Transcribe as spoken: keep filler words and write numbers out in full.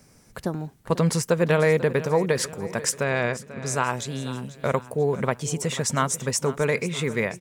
k tomu. Potom, co jste vydali debutovou desku, tak jste v září roku dva tisíce šestnáct vystoupili i živě.